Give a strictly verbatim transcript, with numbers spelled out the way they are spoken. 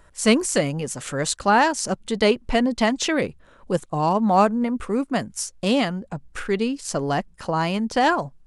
Sing Sing is a first-class, up-to-date penitentiary with all modern improvements and a pretty select clientele.